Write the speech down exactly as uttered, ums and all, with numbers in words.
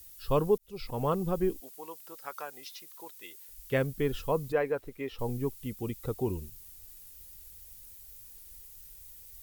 সর্বত্র সমানভাবে উপলব্ধ থাকা নিশ্চিত করতে ক্যাম্পের সব জায়গা থেকে সংযোগটি পরীক্ষা করুন।